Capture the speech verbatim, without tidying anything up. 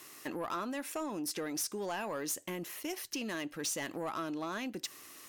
were on their phones during school hours, and fifty-nine percent were online between